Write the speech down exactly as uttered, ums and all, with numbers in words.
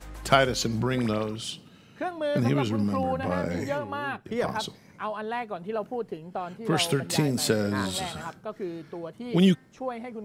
Titus and bring those. เครื่องมือสำหรับคุณครูนะครับมีเยอะมากครับเอาอันแรกก่อนที่เราพูดถึงตอนที่เราบรรยายไปนะครับก็คือตัวที่ช่วยให้คุณ